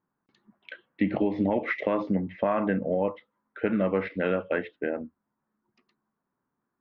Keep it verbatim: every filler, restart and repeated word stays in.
Die großen Hauptstraßen umfahren den Ort, können aber schnell erreicht werden.